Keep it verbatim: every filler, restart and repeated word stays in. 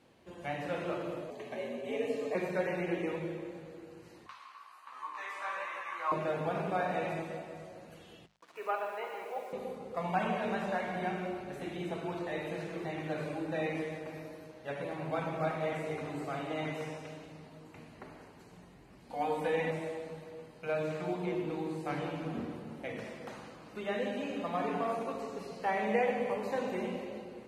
Natural law. X का derivative one by x. उसके बाद हमने इनको कंबाइन करना स्टार्ट किया, जैसे कि suppose x to N plus root x, या फिर हम one by x into sine x cos x plus two into sine x. तो यानी कि हमारे पास कुछ स्टैंडर्ड फंक्शन थे